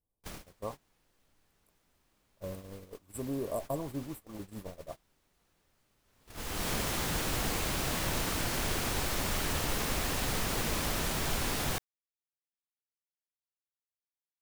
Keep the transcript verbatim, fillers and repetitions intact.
D'accord. euh, Vous allez, allongez-vous sur le divan là-bas.